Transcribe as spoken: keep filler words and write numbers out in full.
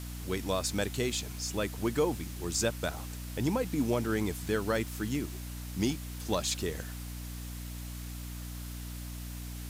weight loss medications like Wegovy or Zepbound, and you might be wondering if they're right for you. Meet PlushCare.